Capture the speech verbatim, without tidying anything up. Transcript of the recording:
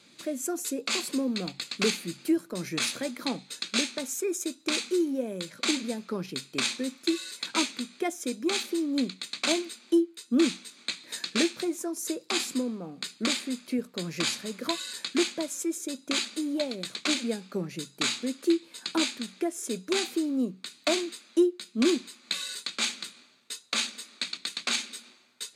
Présent c'est en ce moment, le futur quand je serai grand. Le passé c'était hier, ou bien quand j'étais petit. En tout cas c'est bien fini, N I N I. Le présent c'est en ce moment, le futur quand je serai grand. Le passé c'était hier, ou bien quand j'étais petit. En tout cas c'est bien fini, N I N I.